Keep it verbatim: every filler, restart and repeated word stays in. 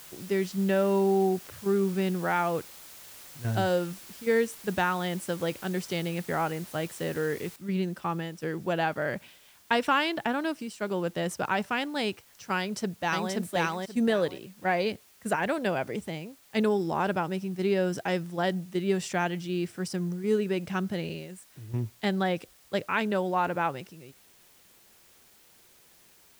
there's no proven route None. Of here's the balance of like understanding if your audience likes it or if reading the comments or whatever. I find, I don't know if you struggle with this, but I find like trying to balance, trying to like, balance humility, right? Because I don't know everything. I know a lot about making videos. I've led video strategy for some really big companies. Mm-hmm. And like, like I know a lot about making